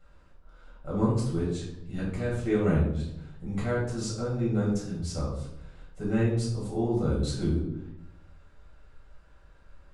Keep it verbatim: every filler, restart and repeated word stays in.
amongst which he had carefully arranged, in characters only known to himself, the names of all those who,